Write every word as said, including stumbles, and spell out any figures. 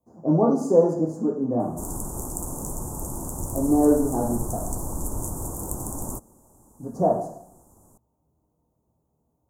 And what he says gets written down. And there you have your text. The text.